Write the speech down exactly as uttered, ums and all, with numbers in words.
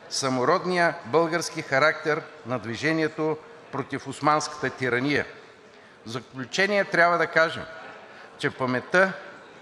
самородния български характер на движението против османската тирания. В заключение трябва да кажем, че паметта